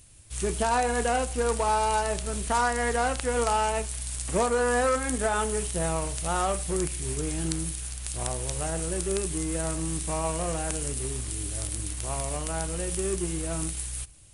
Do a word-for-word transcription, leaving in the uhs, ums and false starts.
You're tired of your wife and tired of your life. Go to the river and drown yourself, I'll push you in. Fall-a-laddly-doo-dee-um, fall-a-laddly-doo-dee-um, fall-a-laddly-doo-dee-um.